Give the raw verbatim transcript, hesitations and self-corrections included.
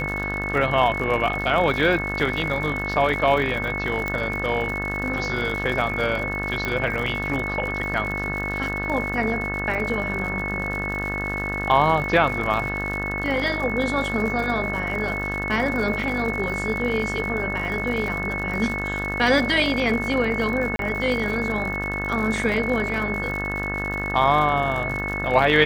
不是很好喝吧。反正我觉得酒精浓度稍微高一点的酒可能都不是非常的，就是很容易入口这个样子。啊，我感觉白酒还蛮好喝的。啊，这样子吗？对，但是我不是说纯喝那种白的，白的可能配那种果汁兑一起，或者白的兑洋的，白的白的兑一点鸡尾酒，或者白的兑一点那种嗯水果这样子。啊，那我还以为